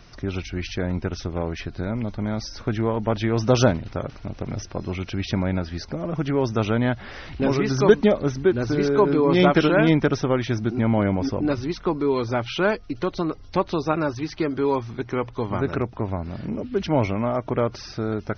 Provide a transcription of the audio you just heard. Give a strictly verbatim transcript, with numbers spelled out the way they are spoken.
rzeczywiście interesowały się tym, natomiast chodziło bardziej o zdarzenie, tak? Natomiast padło rzeczywiście moje nazwisko, ale chodziło o zdarzenie. Może zbytnio, zbyt, nazwisko było nie, zawsze, inter, nie interesowali się zbytnio moją osobą. Nazwisko było zawsze i to, co, to, co za nazwiskiem było wykropkowane. Wykropkowane. No być może, no akurat tak